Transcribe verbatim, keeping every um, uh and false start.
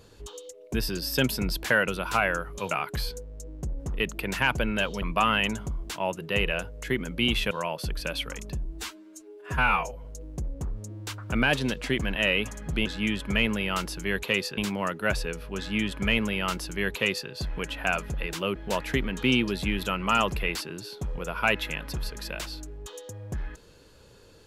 This is Simpson's Paradoxa higher docs. It can happen that when we combine all the data, treatment B shows overall success rate. How? Imagine that treatment A, being used mainly on severe cases, being more aggressive, was used mainly on severe cases, which have a low, while treatment B was used on mild cases with a high chance of success.